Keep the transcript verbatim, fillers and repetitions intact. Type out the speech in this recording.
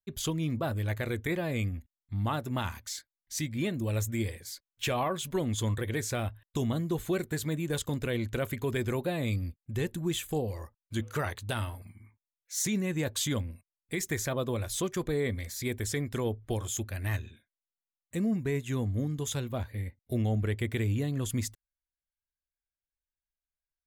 Gibson invade la carretera en Mad Max, siguiendo a las diez. Charles Bronson regresa tomando fuertes medidas contra el tráfico de droga en Death Wish cuatro, The Crackdown. Cine de acción, este sábado a las ocho pe eme, siete Centro, por su canal. En un bello mundo salvaje, un hombre que creía en los misterios